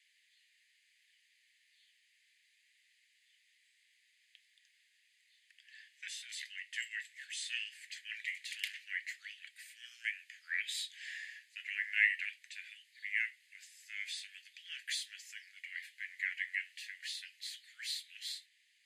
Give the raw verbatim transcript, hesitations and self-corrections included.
This is my do-it-yourself twenty-ton hydraulic forming press that I made up to help me out with uh, some of the blacksmithing that I've been getting into since Christmas.